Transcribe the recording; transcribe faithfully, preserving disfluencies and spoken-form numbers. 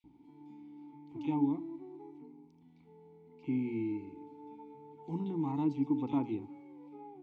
तो क्या हुआ कि उन्होंने महाराज जी को बता दिया